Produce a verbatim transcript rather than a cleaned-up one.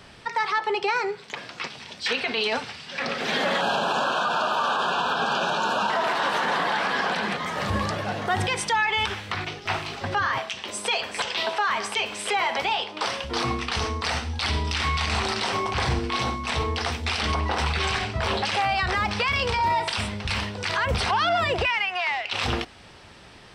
Let that happen again. She could be you. Let's get started. Five, six, five, six, seven, eight. Okay, I'm not getting this. I'm totally getting it.